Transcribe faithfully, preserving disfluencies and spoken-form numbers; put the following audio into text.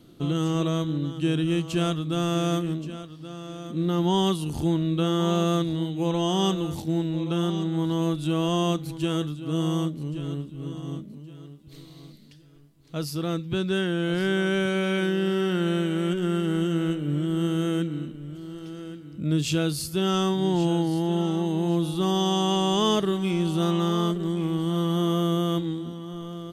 دلارم گریه کردن، نماز خوندن، قرآن خوندن، مناجات کردن. حسرت بده نشستم و زار میزنم.